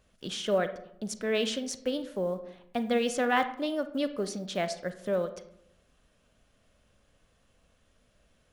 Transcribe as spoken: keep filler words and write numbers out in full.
is short, inspiration is painful, and there is a rattling of mucus in chest or throat.